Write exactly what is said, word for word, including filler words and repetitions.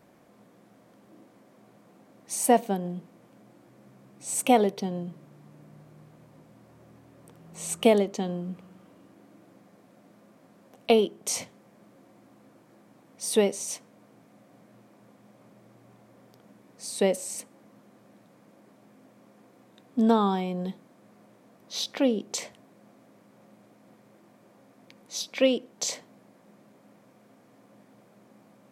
Seven. Skeleton, skeleton. Eight. Swiss, Swiss. Nine. Street, street.